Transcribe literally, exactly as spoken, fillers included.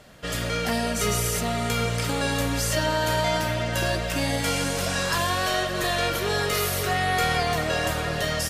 As the sun comes up again, I've never felt